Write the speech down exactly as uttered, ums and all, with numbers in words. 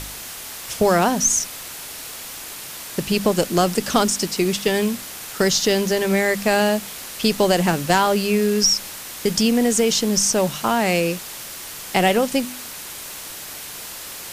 for us, the people that love the Constitution, Christians in America, people that have values. The demonization is so high, and I don't think